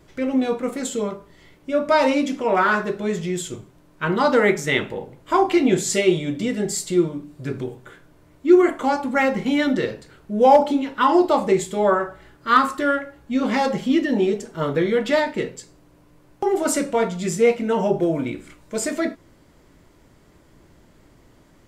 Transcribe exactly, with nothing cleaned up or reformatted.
pelo meu professor. E eu parei de colar depois disso. Another example. How can you say you didn't steal the book? You were caught red-handed, walking out of the store after you had hidden it under your jacket. Como você pode dizer que não roubou o livro? Você foi